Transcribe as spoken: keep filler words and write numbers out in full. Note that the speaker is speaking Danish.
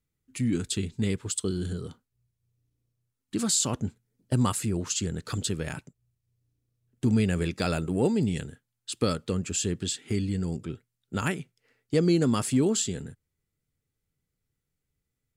dyr til nabostridigheder. Det var sådan, at mafiosierne kom til verden. Du mener vel galantuominierne? Spørger Don Giuseppes helgenonkel. Nej, jeg mener mafiosierne.